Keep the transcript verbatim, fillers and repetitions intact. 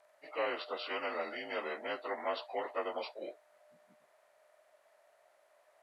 Estación en la línea de metro más corta de Moscú.